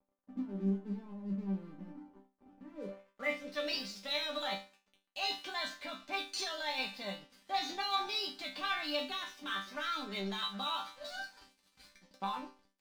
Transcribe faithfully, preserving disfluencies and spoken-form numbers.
Listen to me, Staveley. Hitler's capitulated. There's no need to carry a gas mask round in that box. Bon?